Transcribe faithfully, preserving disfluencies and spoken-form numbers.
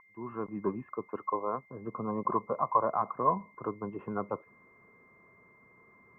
duże widowisko cyrkowe w wykonaniu grupy Accore Acro, które odbędzie się na placu